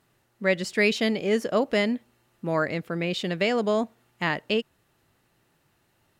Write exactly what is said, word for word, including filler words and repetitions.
Registration is open. More information available at A